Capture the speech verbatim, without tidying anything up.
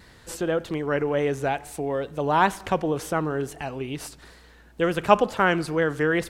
Stood out to me right away is that for the last couple of summers, at least, there was a couple times where various